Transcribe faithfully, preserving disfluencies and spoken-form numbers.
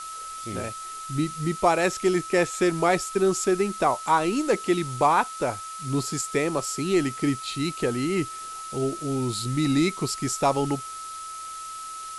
Né? Me, me parece que ele quer ser mais transcendental. Ainda que ele bata no sistema, assim, ele critique ali o, os milicos que estavam no